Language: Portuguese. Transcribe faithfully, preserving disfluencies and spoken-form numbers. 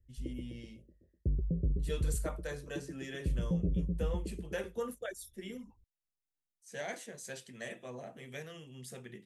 de, de outras capitais brasileiras, não. Então, tipo, deve, quando faz frio, você acha? Você acha que neva lá? No inverno eu não, não saberia.